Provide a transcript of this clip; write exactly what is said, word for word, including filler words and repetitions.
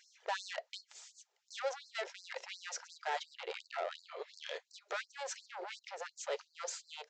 that you wasn't there for you for three years because you graduated after, like, you, you burnt your skin away because it's like, you'll see